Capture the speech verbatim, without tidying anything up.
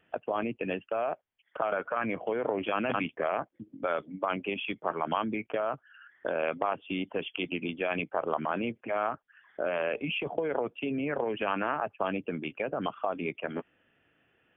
اتوانی تنستا کارەکانی خۆی ڕۆژانە بیکە بە بانکێشی پەرلەمان بیکە باسی تشکیلی لیجانی پەرلەمانی بکە ئیشی خۆی ڕۆتینی ڕۆژانە ئەتوانیتم بیکە ئەمە خاڵی یەکەم